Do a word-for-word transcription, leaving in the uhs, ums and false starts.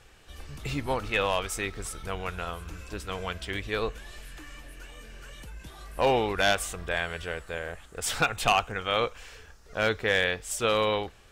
He won't heal obviously because no one um there's no one to heal. Oh, that's some damage right there. That's what I'm talking about. Okay, so